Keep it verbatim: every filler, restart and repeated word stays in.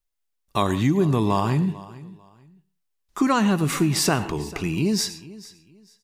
Are you in the line? Could I have a free sample, please?